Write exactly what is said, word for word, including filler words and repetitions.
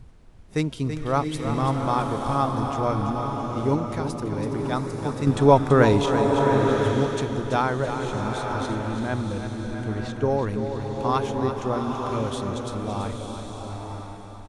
Thinking perhaps the man might be partly drunk, the young castaway began to put into operation as much of the directions as he remembered for restoring partially drowned persons to life.